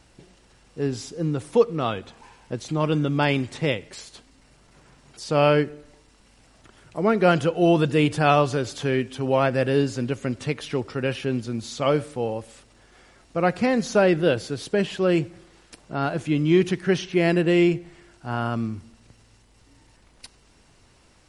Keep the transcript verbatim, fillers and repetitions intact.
is in the footnote. It's not in the main text. So I won't go into all the details as to, to why that is and different textual traditions and so forth. But I can say this, especially uh, if you're new to Christianity, um,